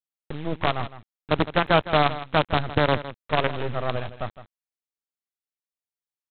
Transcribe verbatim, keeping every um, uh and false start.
mukana. Mä tykkään käyttää, käyttää ihan perus kaljun lisäravinnetta.